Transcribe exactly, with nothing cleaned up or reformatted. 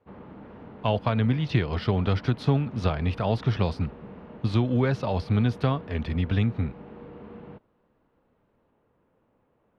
Auch eine militärische Unterstützung sei nicht ausgeschlossen, so U S-Außenminister Antony Blinken.